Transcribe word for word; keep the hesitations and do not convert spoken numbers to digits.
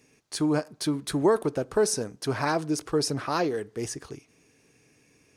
to to to work with that person, to have this person hired, basically.